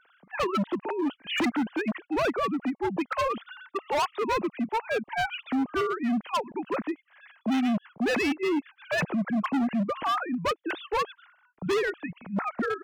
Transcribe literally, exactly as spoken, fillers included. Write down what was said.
I would suppose she could think like other people because the thoughts of other people had passed through her in tolerable plenty, leaving many a phantom conclusion behind, but this was their thinking, not her.